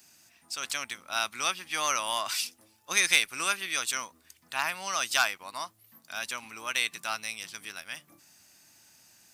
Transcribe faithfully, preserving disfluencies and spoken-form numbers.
Soကျွန်တော် blue ဖြစ်ပြောတော့ okay okay blue ဖြစ်ပြောကျွန်တော် diamond တော့ရရပေါ့နော်အဲကျွန်တော် blue ရဲ့ data နဲ့ငယ်လွှတ်ပြလိုက်မယ်